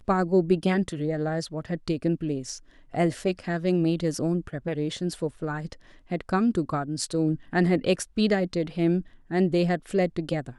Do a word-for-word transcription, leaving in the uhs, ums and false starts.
Pago began to realize what had taken place. Elphick, having made his own preparations for flight, had come to Gardenstone and had expedited him, and they had fled together.